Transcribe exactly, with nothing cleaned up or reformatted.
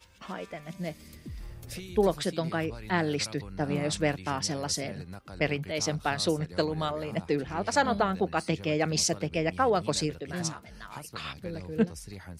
haiten, että ne tulokset on kai ällistyttäviä, jos vertaa sellaiseen perinteisempään suunnittelumalliin, että ylhäältä sanotaan, kuka tekee ja missä tekee ja kauanko siirtymään saa mennä aikaa. Kyllä, kyllä.